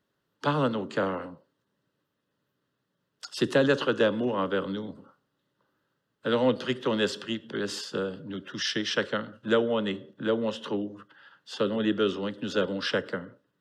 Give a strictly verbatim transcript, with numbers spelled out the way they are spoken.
Parle à nos cœurs. C'est ta lettre d'amour envers nous. Alors, on te prie que ton esprit puisse nous toucher chacun, là où on est, là où on se trouve, selon les besoins que nous avons chacun.